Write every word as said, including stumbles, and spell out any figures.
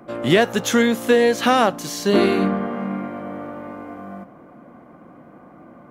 Yet the truth is hard to see.